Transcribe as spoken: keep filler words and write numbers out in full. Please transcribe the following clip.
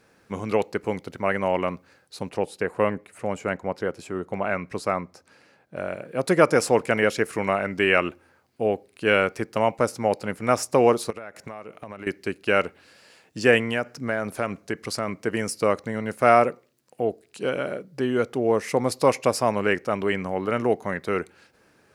med hundraåttio punkter till marginalen som trots det sjönk från tjugoen komma tre till tjugo komma en procent. Jag tycker att det solkar ner siffrorna en del, och tittar man på estimaten inför nästa år så räknar analytiker gänget med en femtio procent i vinstökning ungefär, och det är ju ett år som med största sannolikhet ändå innehåller en lågkonjunktur.